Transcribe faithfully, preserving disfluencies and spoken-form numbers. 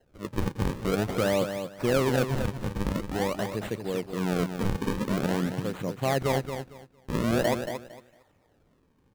So, today we're going to artistic work in your own personal project.